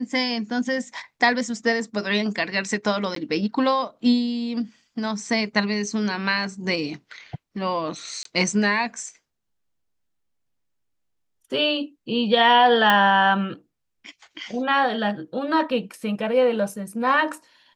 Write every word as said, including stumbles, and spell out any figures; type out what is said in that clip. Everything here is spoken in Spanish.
Sí, entonces tal vez ustedes podrían encargarse todo lo del vehículo y no sé, tal vez una más de los snacks. Sí, y ya la, mm, una, la, una que se encargue de los snacks,